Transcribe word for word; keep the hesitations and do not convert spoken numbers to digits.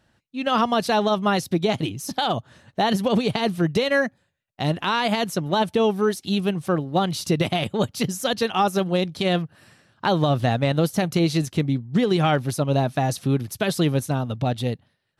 You know how much I love my spaghetti. So that is what we had for dinner. And I had some leftovers even for lunch today, which is such an awesome win, Kim. I love that, man. Those temptations can be really hard for some of that fast food, especially if it's not on the budget.